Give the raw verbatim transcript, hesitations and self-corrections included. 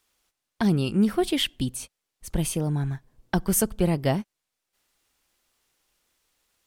«Аня, не хочешь пить?» — спросила мама. «А кусок пирога?»